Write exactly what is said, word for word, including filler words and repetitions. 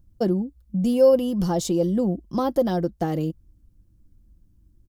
ಅವರು ದಿಯೋರಿ ಭಾಷೆಯಲ್ಲೂ ಮಾತನಾಡುತ್ತಾರೆ.